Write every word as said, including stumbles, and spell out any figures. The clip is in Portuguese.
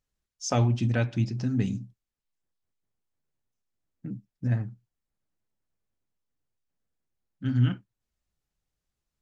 saúde gratuita também. É. Uhum.